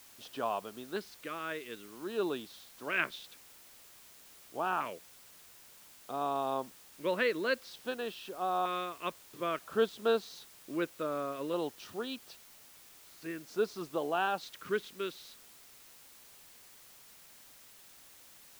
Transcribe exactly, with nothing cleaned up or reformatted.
his job. I mean, this guy is really stressed. Wow. Um, well, hey, let's finish uh, up uh, Christmas with uh, a little treat. Since this is the last Christmas